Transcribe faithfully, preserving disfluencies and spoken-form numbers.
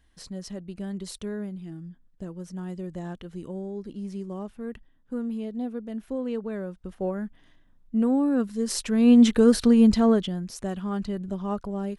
Restlessness had begun to stir in him that was neither that of the old, easy Lawford, whom he had never been fully aware of before, nor of this strange ghostly intelligence that haunted the hawk-like,